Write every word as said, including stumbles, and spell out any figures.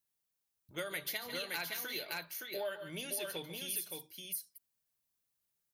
Vermicelli, a trio, or musical musical piece